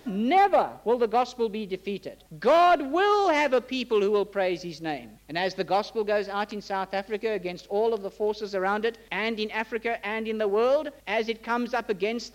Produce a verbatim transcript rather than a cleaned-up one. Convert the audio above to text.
Never will the gospel be defeated. God will have a people who will praise his name. And as the gospel goes out in South Africa against all of the forces around it, and in Africa and in the world, as it comes up against